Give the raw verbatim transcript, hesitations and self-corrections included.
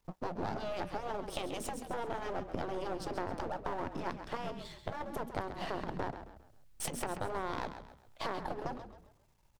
บอกว่าเอออยากให้เราเขียน business plan อะไรแบบอะไรอย่างใช่ไหมแต่ว่าเราอยากให้เริ่มจากการหาแบบศึกษาตลาดหาคนลูก